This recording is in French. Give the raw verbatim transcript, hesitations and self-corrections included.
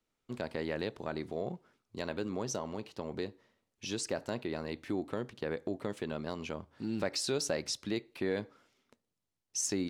quand elle y allait pour aller voir, il y en avait de moins en moins qui tombaient. Jusqu'à temps qu'il n'y en avait plus aucun puis qu'il n'y avait aucun phénomène, genre. Mm. Fait que ça, ça explique que c'est